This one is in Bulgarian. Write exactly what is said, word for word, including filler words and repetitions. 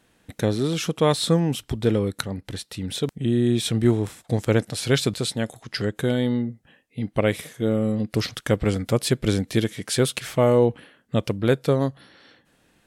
Каза, защото аз съм споделял екран през Teams и съм бил в конферентна среща с няколко човека и им, им правих а, точно така презентация, презентирах екселски файл на таблета